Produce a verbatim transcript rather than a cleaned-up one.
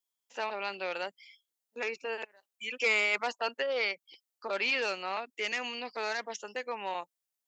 estamos hablando, ¿verdad? Lo he visto de Brasil, que es bastante colorido, ¿no? Tiene unos colores bastante como